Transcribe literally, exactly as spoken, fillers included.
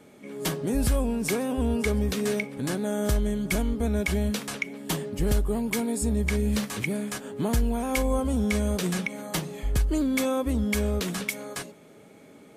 Minzo unze unga mivie nana mimpempe na dream Dre kronkoni sinipi yeah man wow minyobi minyobi minyobi